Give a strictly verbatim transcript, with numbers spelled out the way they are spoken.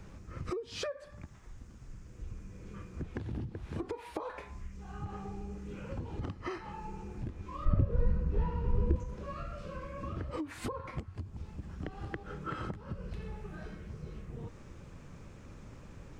Oh shit! What the fuck? Oh fuck!